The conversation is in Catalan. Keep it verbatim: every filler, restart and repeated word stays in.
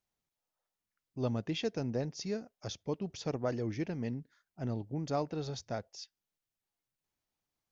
La mateixa tendència es pot observar lleugerament en alguns altres estats.